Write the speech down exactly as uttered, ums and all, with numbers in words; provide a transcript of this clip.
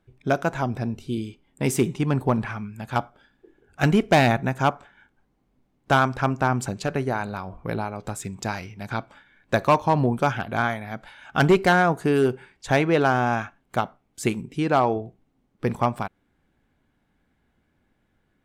แล้วก็ทำทันทีในสิ่งที่มันควรทำนะครับอันที่แปดนะครับตามทำตามสัญชาตญาณเราเวลาเราตัดสินใจนะครับแต่ก็ข้อมูลก็หาได้นะครับอันที่เก้าคือใช้เวลากับสิ่งที่เราเป็นความฝัน